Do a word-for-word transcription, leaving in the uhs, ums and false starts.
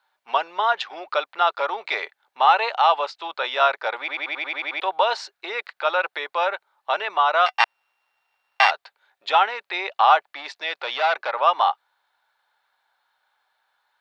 મનમાં જ હું કલ્પના કરું કે મારે આ વસ્તુ તૈયાર કરવી તો બસ એક કલર પેપર અને મારા હાથ જાણે તે આર્ટ પીસને તૈયાર કરવામાં